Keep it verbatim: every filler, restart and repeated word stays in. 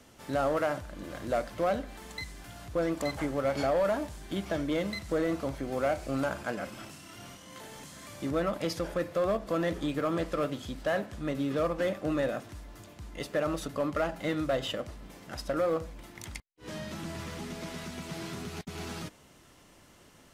la hora, la actual, pueden configurar la hora y también pueden configurar una alarma. Y bueno, esto fue todo con el higrómetro digital medidor de humedad. Esperamos su compra en BuyShop. Hasta luego.